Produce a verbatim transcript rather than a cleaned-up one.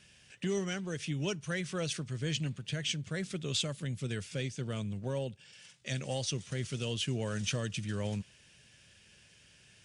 Do remember, if you would, pray for us for provision and protection. Pray for those suffering for their faith around the world, and also pray for those who are in charge of your own